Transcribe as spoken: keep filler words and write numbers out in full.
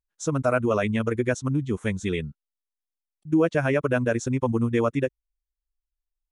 sementara dua lainnya bergegas menuju Feng Zilin. Dua cahaya pedang dari seni pembunuh dewa tidak